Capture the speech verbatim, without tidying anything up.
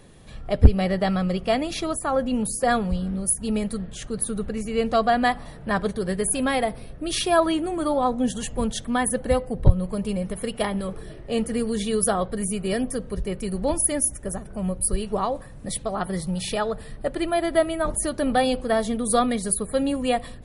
A primeira-dama americana encheu a sala de emoção e, no seguimento do discurso do presidente Obama, na abertura da cimeira, Michelle enumerou alguns dos pontos que mais a preocupam no continente africano. Entre elogios ao presidente por ter tido o bom senso de casar com uma pessoa igual, nas palavras de Michelle, a primeira-dama enalteceu também a coragem dos homens da sua família,